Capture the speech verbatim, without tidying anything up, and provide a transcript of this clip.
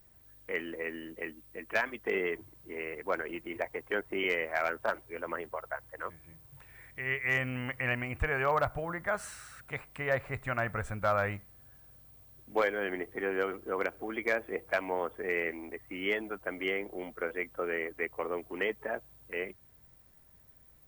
el, el, el, el trámite, eh, bueno, y, y la gestión sigue avanzando, que es lo más importante, ¿no? Sí, sí. Eh, en, en el Ministerio de Obras Públicas, ¿qué, qué gestión hay presentada ahí? Bueno, en el Ministerio de Obras Públicas estamos eh, decidiendo también un proyecto de, de cordón cuneta, eh,